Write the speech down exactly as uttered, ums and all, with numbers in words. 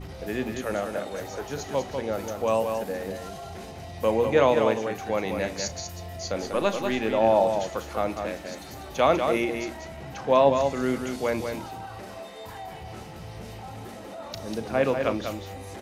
but it didn't turn out that way. So just focusing on twelve today, but we'll get all the way through twenty next Sunday. But let's read it all just for context. John eight, twelve through twenty. And the title comes